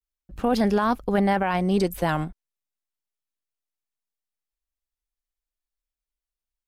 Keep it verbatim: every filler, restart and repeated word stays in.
Support and love whenever I needed them.